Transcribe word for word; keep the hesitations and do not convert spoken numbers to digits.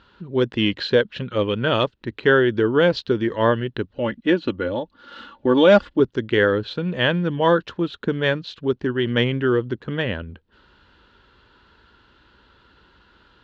with the exception of enough to carry the rest of the army to Point Isabel, were left with the garrison, and the march was commenced with the remainder of the command.